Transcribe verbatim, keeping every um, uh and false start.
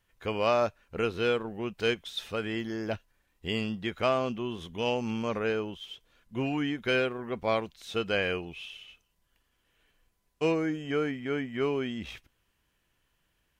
qua reservut ex favilla, indicandus gomreus, guic erga parce Deus. Oi, oi, oi, oi.